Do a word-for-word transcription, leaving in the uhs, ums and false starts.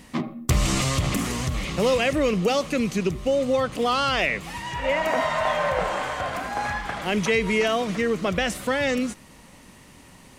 Hello, everyone. Welcome to the Bulwark Live. Yeah. I'm J V L, here with my best friends.